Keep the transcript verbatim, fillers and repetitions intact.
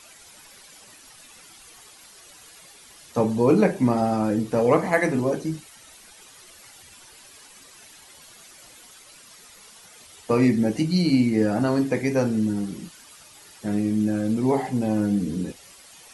طب بقول لك، ما انت وراك حاجة دلوقتي؟ طيب ما تيجي انا وانت كده ن- يعني ن- نروح ن...